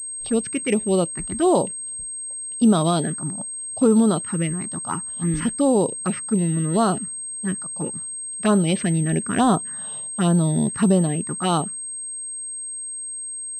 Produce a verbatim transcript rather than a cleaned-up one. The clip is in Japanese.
気をつけてる方だったけど、今はなんかもうこういうものは食べないとか、うん、砂糖が含むものはなんかこうがんの餌になるからあの食べないとか